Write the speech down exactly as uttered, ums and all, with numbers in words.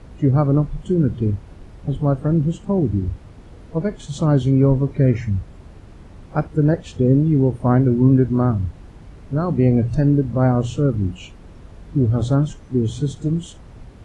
you have an opportunity, as my friend has told you, of exercising your vocation. At the next inn you will find a wounded man, now being attended by our servants, who has asked the assistance